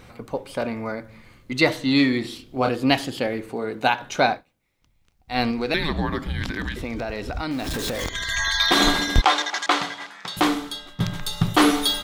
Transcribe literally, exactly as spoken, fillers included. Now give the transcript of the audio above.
a pop setting where you just use what is necessary for that track, and within the board you can use everything that is unnecessary.